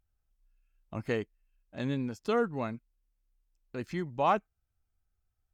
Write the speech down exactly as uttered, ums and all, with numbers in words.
Okay, and then the third one, if you bought